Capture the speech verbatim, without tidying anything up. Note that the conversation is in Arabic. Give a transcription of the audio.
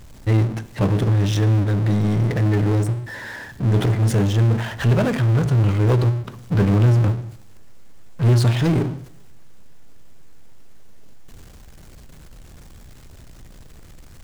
دايت، فبتروح الجيم بيقلل الوزن، بتروح مثلا الجيم. خلي بالك عامة الرياضة بالمناسبة هي صحية.